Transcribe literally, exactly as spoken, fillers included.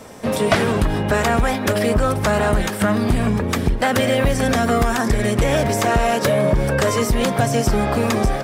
To you, but I went no we go far away from you. That be the reason I go on to the day beside you. Cause it's sweet, but it's so cool.